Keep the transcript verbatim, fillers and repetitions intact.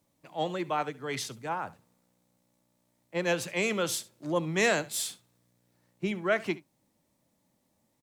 only by the grace of God. And as Amos laments, he recognizes